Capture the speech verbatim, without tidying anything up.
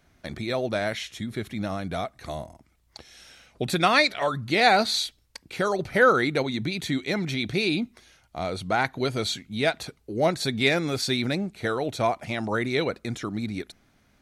N P L two fifty-nine dot com. Well, tonight, our guest, Carol Perry, W B two M G P, uh, is back with us yet once again this evening. Carol taught ham radio at intermediate